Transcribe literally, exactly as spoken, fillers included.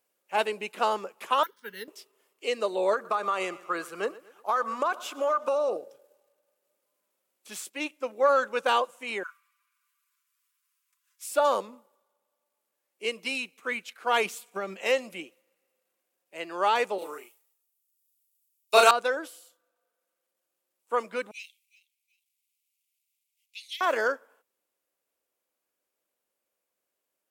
having become confident in the Lord by my imprisonment, are much more bold to speak the word without fear. Some indeed preach Christ from envy and rivalry, but others from goodwill. The latter